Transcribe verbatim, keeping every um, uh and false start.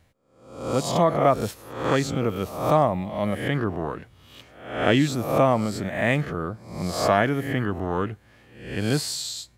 Let's talk about the placement of the thumb on the fingerboard. I use the thumb as an anchor on the side of the fingerboard in this